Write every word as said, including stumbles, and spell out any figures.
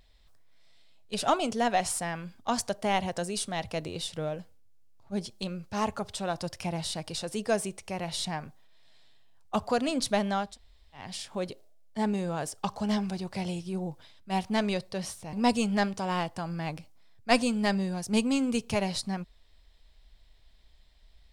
És amint leveszem azt a terhet az ismerkedésről, hogy én párkapcsolatot keresek, és az igazit keresem, akkor nincs benne a csalás, hogy nem ő az, akkor nem vagyok elég jó, mert nem jött össze, megint nem találtam meg, megint nem ő az, még mindig keresnem.